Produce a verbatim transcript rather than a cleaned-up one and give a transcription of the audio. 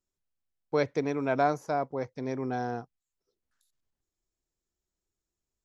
Puedes tener una lanza, puedes tener una,